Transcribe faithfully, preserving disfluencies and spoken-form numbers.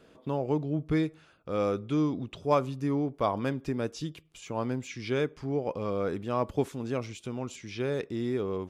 Maintenant, regrouper euh, deux ou trois vidéos par même thématique sur un même sujet pour euh, eh bien, approfondir justement le sujet et euh,